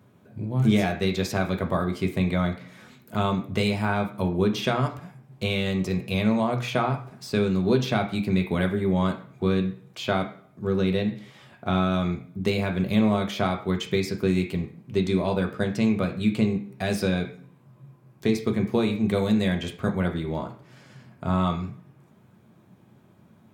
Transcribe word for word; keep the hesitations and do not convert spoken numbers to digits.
What? Yeah, they just have like a barbecue thing going. Um, they have a wood shop and an analog shop. So in the wood shop, you can make whatever you want, wood shop related. Um, they have an analog shop, which basically they can, they do all their printing, but you can, as a Facebook employee, you can go in there and just print whatever you want. Um,